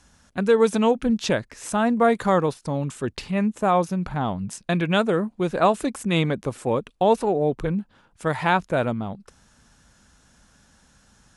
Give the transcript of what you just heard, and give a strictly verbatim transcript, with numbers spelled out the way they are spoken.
And there was an open cheque signed by Cardlestone for ten thousand pounds, and another with Elphick's name at the foot, also open, for half that amount.